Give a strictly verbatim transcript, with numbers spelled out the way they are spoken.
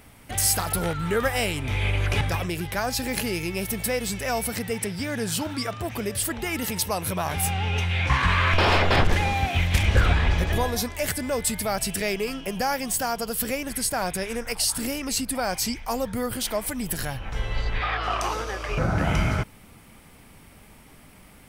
Het staat er op nummer één. De Amerikaanse regering heeft in tweeduizend elf een gedetailleerde zombie-apocalypse verdedigingsplan gemaakt. Het plan is een echte noodsituatietraining en daarin staat dat de Verenigde Staten in een extreme situatie alle burgers kan vernietigen.